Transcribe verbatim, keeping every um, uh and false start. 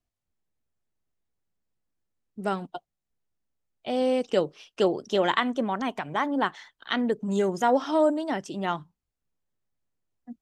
Vâng. Ê, kiểu kiểu kiểu là ăn cái món này cảm giác như là ăn được nhiều rau hơn ấy nhờ chị nhờ.